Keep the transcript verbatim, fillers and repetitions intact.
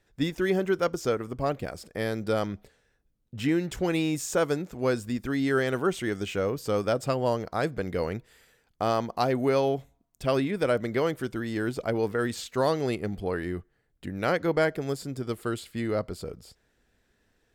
the three hundredth episode of the podcast. And um, June twenty-seventh was the three-year anniversary of the show, so that's how long I've been going. Um, I will tell you that I've been going for three years. I will very strongly implore you, do not go back and listen to the first few episodes.